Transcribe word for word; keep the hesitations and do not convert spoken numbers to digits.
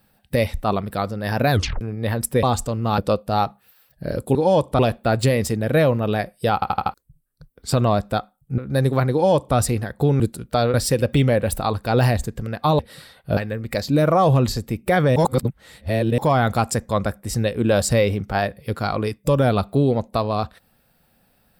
tehtaalla, mikä on sellainen ihan räyhtynyt, niin hän sitten paastonnaa tota, kulku oottaa, laittaa Jane sinne reunalle ja sanoo, että ne niin kuin vähän niin kuin oottaa siinä, kun nyt tai sieltä pimeydestä alkaa lähestyä tämmöinen alainen, mikä silleen rauhallisesti kävee koko ajan katsekontakti sinne ylös heihin päin, joka oli todella kuumottavaa.